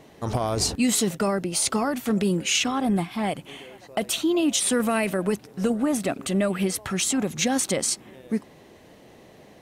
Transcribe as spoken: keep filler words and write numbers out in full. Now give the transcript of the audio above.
On pause. Yusuf Garbi scarred from being shot in the head. A teenage survivor with the wisdom to know his pursuit of justice